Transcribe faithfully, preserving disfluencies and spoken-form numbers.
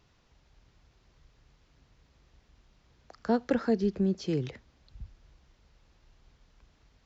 как проходить метель